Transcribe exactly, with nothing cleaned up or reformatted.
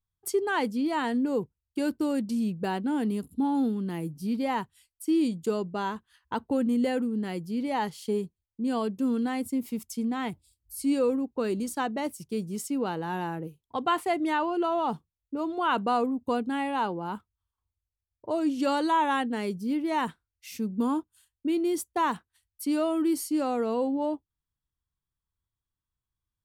tí Nàìjíríà ń lò kí ó tó di ìgbà náà ni pọ́ùn Nàìjíríà tí ìjọba akónilẹ́rú Nàìjíríà ṣe ní ọdún nineteen fifty-nine tí orúkọ Elizabeth kejì sì wà lára rẹ̀. Ọbáfẹ́mi Awólọ́wọ̀ ló mú àbá orúkọ náírà wá. Ó yọ lára Nàìjíríà, ṣùgbọ́n mínísítà tí ó ń rí sí ọ̀rọ̀ owó